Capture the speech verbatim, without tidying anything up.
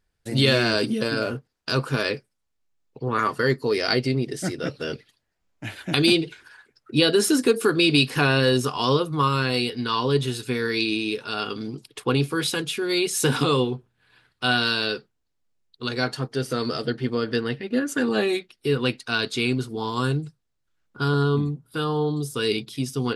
And Yeah, you, yeah. Okay. Wow, very cool. Yeah, I do need to see that then. I mean, yeah, this is good for me because all of my knowledge is very um twenty-first century. So, uh like I've talked to some other people I've been like, I guess I like it like uh James Wan um films. Like he's the one